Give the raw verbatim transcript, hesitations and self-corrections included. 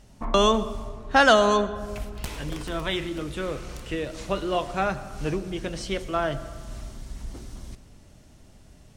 Hello. Hello. Anh đi cho vay đi lâu chưa? Kìa, hot lock ha. Nó đúng đi cần xếp lại.